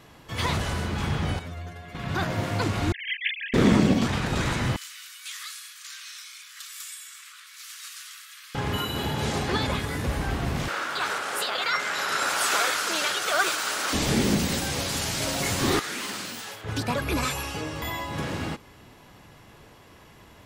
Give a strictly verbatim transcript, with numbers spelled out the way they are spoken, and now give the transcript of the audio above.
ビタロックなら